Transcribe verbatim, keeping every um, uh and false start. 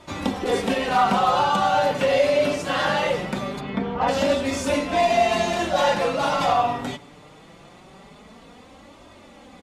It's been a hard day's night. I should be sleeping like a log.